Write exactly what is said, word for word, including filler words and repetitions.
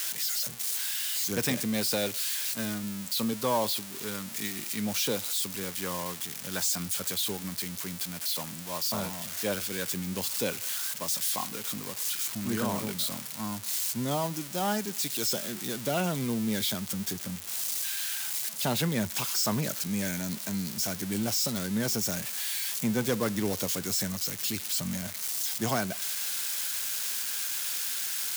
Liksom. Jag tänkte mer så här, um, som idag så, um, i, i morse så blev jag ledsen för att jag såg någonting på internet som var så här, ah. jag refererade till min dotter. Bara så här, fan, det kunde varit hon och jag liksom. Ja, no, det där det tycker jag, så här, där har jag nog mer känt en typ en, kanske mer en tacksamhet mer än en, en så här, att jag blir ledsen över. Men jag säger så här, inte att jag bara gråter för att jag ser något så här klipp som är, det har jag